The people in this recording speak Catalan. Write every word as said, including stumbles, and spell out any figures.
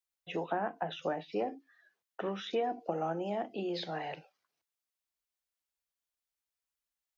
jugar a Suècia, Rússia, Polònia i Israel.